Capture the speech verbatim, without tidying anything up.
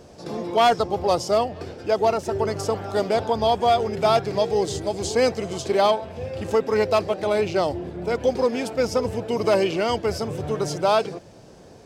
Um quarto da população e agora essa conexão com o Cambé com a nova unidade, novos, novo centro industrial que foi projetado para aquela região. Então é compromisso pensando no futuro da região, pensando no futuro da cidade.